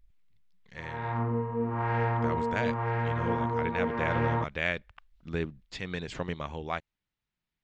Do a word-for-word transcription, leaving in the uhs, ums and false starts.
And that was that. You know, like I didn't have a dad around. My dad lived ten minutes from me my whole life.